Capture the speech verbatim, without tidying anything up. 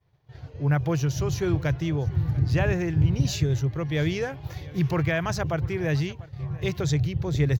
un apoyo socioeducativo ya desde el inicio de su propia vida, y porque además a partir de allí estos equipos y el